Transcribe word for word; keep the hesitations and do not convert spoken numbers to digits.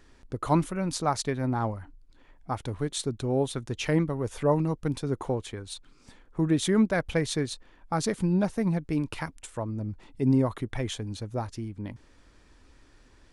The conference lasted an hour, after which the doors of the chamber were thrown open to the courtiers, who resumed their places as if nothing had been kept from them in the occupations of that evening.